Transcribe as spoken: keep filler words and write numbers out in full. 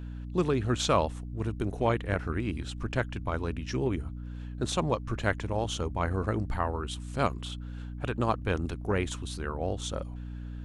Lily herself would have been quite at her ease, protected by Lady Julia, and somewhat protected also by her own powers of fence, had it not been that Grace was there also.